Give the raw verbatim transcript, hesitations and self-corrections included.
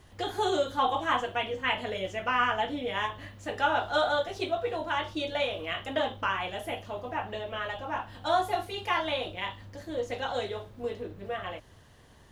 ก็คือเขาก็พาฉันไปที่ชายทะเลใช่ป่ะแล้วทีเนี้ยฉันก็แบบเออเออก็คิดว่าไปดูพระอาทิตย์อะไรอย่างเงี้ยก็เดินไปแล้วเสร็จเขาก็แบบเดินมาแล้วก็แบบเออเซลฟี่กันอะไรอย่างเงี้ยก็คือฉันก็เออยกมือถือขึ้นมาอะไร